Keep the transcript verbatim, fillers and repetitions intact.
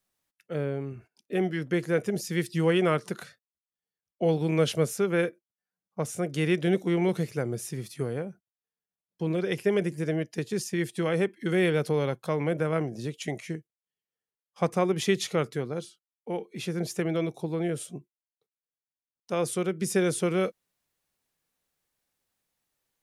Emm, en büyük beklentim SwiftUI'nin artık olgunlaşması ve aslında geriye dönük uyumluluk eklenmesi SwiftUI'ye. Bunları eklemedikleri müddetçe SwiftUI hep üvey evlat olarak kalmaya devam edecek. Çünkü hatalı bir şey çıkartıyorlar. O işletim sisteminde onu kullanıyorsun. Daha sonra bir sene sonra